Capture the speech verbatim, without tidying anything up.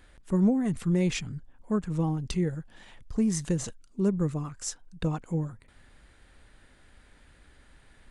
For more information or to volunteer, please visit LibriVox dot org.